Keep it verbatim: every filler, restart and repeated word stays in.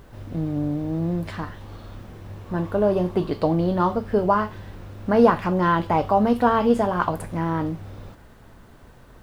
อืมค่ะมันก็เลยยังติดอยู่ตรงนี้เนาะก็คือว่าไม่อยากทำงานแต่ก็ไม่กล้าที่จะลาออกจากงาน